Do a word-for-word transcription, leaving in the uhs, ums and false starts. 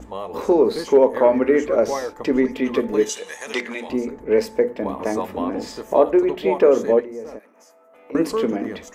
Hosts who accommodate us to be treated with dignity, respect and thankfulness? Or do we treat our body as an instrument